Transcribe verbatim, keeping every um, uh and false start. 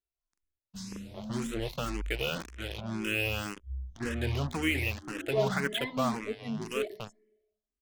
رز مثلا وكده، لأن لأن اليوم طويل يعني، فيحتاجوا حاجة تشبعهم.